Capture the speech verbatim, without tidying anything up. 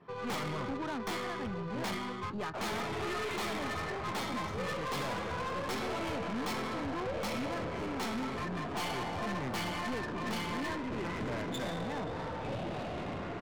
이 안에 도구랑 카메라가 있는데요. 이 아까 폴리오프라는 말씀드렸죠. 폴리오의 물량성도 일반 폴리오와는 다릅니다. 예, 그 물량들이 이렇게 있잖아요.